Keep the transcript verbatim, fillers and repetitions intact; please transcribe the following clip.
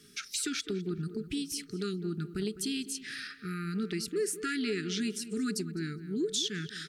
все что угодно купить, куда угодно полететь. Ну, то есть мы стали жить вроде бы лучше,